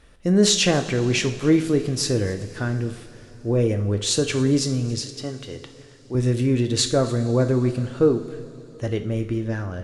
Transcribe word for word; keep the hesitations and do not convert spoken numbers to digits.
In this chapter, we shall briefly consider the kind of way in which such reasoning is attempted, with a view to discovering whether we can hope that it may be valid.